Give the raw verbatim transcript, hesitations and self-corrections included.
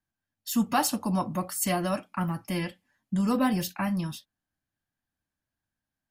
Su paso como boxeador amateur duró varios años.